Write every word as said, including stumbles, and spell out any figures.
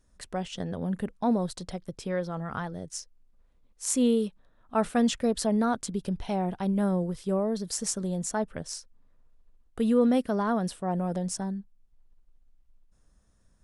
expression that one could almost detect the tears on her eyelids. "See, our French grapes are not to be compared, I know, with yours of Sicily and Cyprus. But you will make allowance for our northern sun?"